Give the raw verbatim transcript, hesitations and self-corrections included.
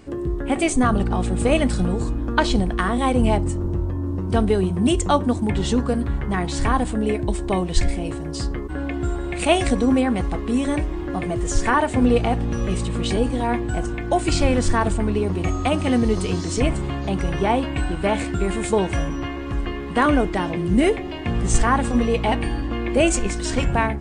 Het is namelijk al vervelend genoeg als je een aanrijding hebt. Dan wil je niet ook nog moeten zoeken naar een schadeformulier of polisgegevens. Geen gedoe meer met papieren, want met de Schadeformulier-app heeft je verzekeraar het officiële schadeformulier binnen enkele minuten in bezit en kun jij je weg weer vervolgen. Download daarom nu de Schadeformulier-app. Deze is beschikbaar